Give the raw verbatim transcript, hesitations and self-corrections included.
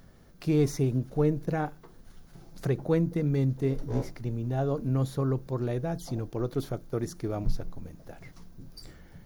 que se encuentra frecuentemente discriminado no solo por la edad, sino por otros factores que vamos a comentar.